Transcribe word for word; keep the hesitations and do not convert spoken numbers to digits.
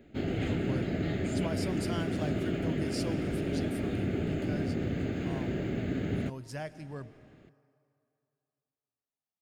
You know, but that's why sometimes like crypto gets so confusing for people because um, you know exactly where